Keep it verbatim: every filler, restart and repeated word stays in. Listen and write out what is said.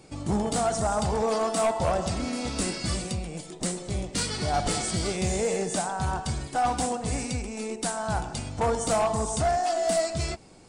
O nosso amor não pode ter fim, ter fim. Minha princesa, tão bonita, pois só você que